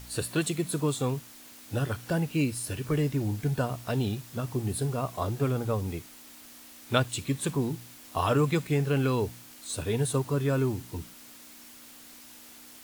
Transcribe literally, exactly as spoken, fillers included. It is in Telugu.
శస్త్రచికిత్స కోసం నా రక్తానికి సరిపడేది ఉంటుందా అని నాకు నిజంగా ఆందోళనగా ఉంది. నా చికిత్సకు ఆరోగ్య కేంద్రంలో సరైన సౌకర్యాలు